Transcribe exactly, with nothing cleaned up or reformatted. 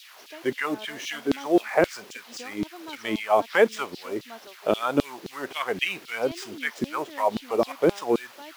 the go-to shoe. There's a little hesitancy to me offensively. Uh, I know we were talking defense and fixing those problems, but offensively,